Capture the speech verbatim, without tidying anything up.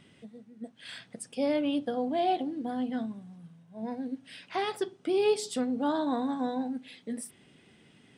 Had to carry the weight on my own. Had to be strong.